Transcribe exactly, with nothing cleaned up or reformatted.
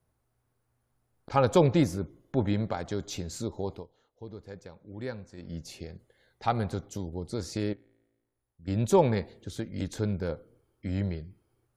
他的众弟子不明白，就请示佛陀，佛陀才讲无量劫以前，他们就嘱咐这些民众呢，就是愚蠢的渔民，